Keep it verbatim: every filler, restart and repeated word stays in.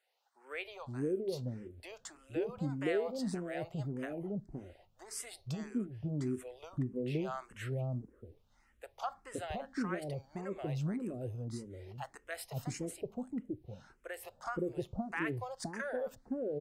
radio modes due to load imbalances around the impeller. This is due to volute geometry. The pump designer tries to minimize radio loads at the best efficiency point, but as the pump moves back on its curve,